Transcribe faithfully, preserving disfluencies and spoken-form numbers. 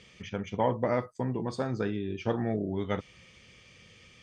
مش مش هتقعد بقى في فندق مثلا زي شرم وغردقة.